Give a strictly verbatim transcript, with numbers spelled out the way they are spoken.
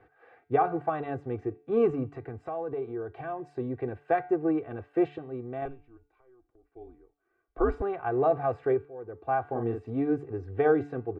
Yahoo Finance makes it easy to consolidate your accounts so you can effectively and efficiently manage your entire portfolio. Personally, I love how straightforward their platform is to use. It is very simple to